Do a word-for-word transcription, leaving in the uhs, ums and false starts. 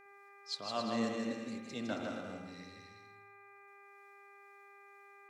Swamin iti namine.